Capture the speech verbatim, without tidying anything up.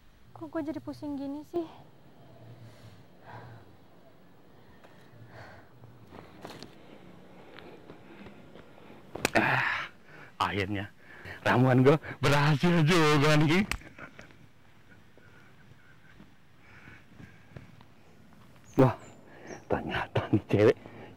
Kok gue jadi pusing gini sih? Ah, akhirnya ramuan gue berhasil juga nih. Wah, ternyata nih cewek